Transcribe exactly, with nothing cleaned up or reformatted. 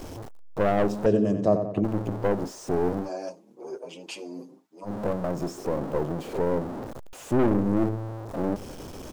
para experimentar tudo que pode ser, né? A gente não tem mais esse tempo, a gente quer fluir